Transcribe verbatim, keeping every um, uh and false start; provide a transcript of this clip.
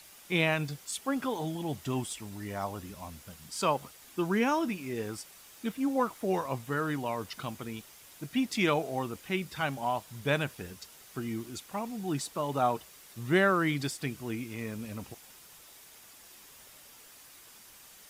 and sprinkle a little dose of reality on things. So the reality is, if you work for a very large company, the P T O or the paid time off benefit for you is probably spelled out very distinctly in an employee.